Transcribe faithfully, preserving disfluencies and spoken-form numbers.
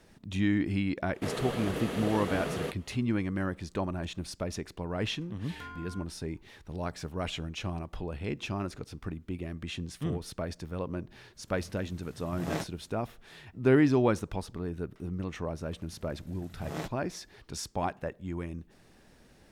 Do you, he uh, is talking, I think, more about sort of continuing America's domination of space exploration. Mm-hmm. He doesn't want to see the likes of Russia and China pull ahead. China's got some pretty big ambitions for mm. space development, space stations of its own, that sort of stuff. There is always the possibility that the militarization of space will take place, despite that U N